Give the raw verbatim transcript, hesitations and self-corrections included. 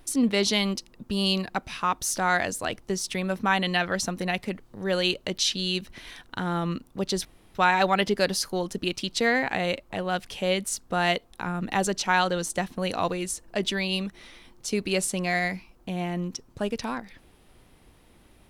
envisioned being a pop star as like this dream of mine and never something I could really achieve, um, which is why I wanted to go to school to be a teacher. I, I love kids, but um, as a child, it was definitely always a dream to be a singer and play guitar.